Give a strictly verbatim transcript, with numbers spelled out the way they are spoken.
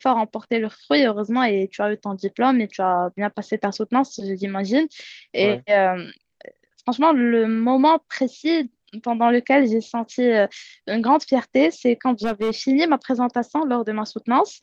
enfin remporté le fruit, heureusement, et tu as eu ton diplôme et tu as bien passé ta soutenance, j'imagine. Et Ouais. euh, franchement, le moment précis pendant lequel j'ai senti euh, une grande fierté, c'est quand j'avais fini ma présentation lors de ma soutenance.